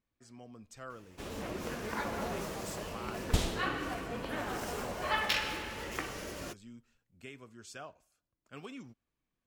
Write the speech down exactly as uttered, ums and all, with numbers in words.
momentarily. Because you gave of yourself. And when you